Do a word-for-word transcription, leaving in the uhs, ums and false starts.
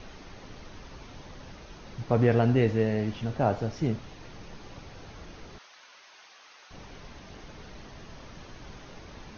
Un pub irlandese vicino a casa, sì.